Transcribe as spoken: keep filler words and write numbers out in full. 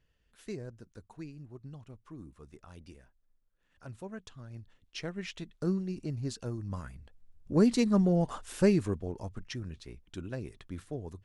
feared that the Queen would not approve of the idea, and for a time cherished it only in his own mind, waiting a more favourable opportunity to lay it before the